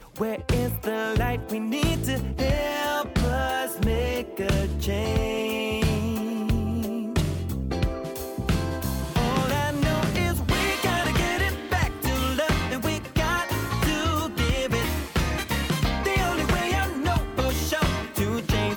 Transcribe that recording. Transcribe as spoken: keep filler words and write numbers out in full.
Where is the light we need to help us make a change? All I know is we gotta get it back to love, and we got to give it. The only way I know for sure to change